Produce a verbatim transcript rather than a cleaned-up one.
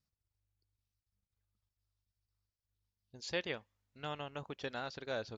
¿En serio? No, no, no escuché nada acerca de eso.